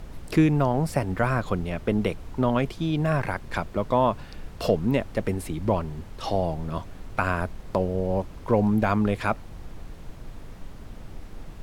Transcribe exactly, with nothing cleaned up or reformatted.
คือน้องแซนดราคนนี้เป็นเด็กน้อยที่น่ารักครับแล้วก็ผมเนี่ยจะเป็นสีบรอนซ์ทองเนาะตาโตกลมดำเลยครับ